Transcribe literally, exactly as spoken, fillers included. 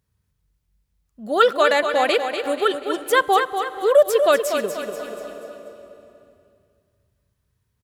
গোল করার পরে প্রবল উদযাপন কুরুচিকর ছিল।